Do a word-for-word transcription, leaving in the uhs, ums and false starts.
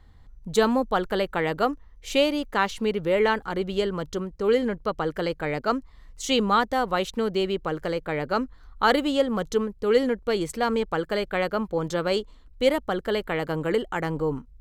ஜம்மு பல்கலைக்கழகம், ஷேர்-இ-காஷ்மீர் வேளாண் அறிவியல் மற்றும் தொழில்நுட்ப பல்கலைக்கழகம், ஸ்ரீ மாதா வைஷ்ணோ தேவி பல்கலைக்கழகம், அறிவியல் மற்றும் தொழில்நுட்ப இஸ்லாமிய பல்கலைக்கழகம் போன்றவை பிற பல்கலைக்கழகங்களில் அடங்கும்.